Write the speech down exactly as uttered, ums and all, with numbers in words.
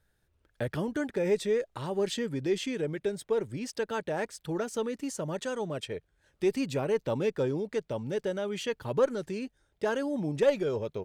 Accountant કહે છે, આ વર્ષે વિદેશી રેમિટન્સ પર વીસ ટકા ટેક્સ થોડા સમયથી સમાચારોમાં છે. તેથી જ્યારે તમે કહ્યું કે તમને તેના વિશે ખબર નથી, ત્યારે હું મૂંઝાઈ ગયો હતો.